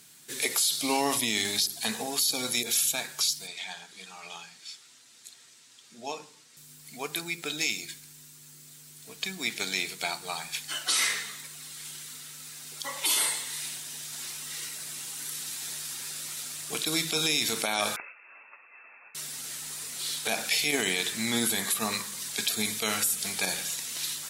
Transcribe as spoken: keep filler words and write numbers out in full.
explore views and also the effects they have in our life. What, what do we believe? What do we believe about life? What do we believe about that period moving from between birth and death?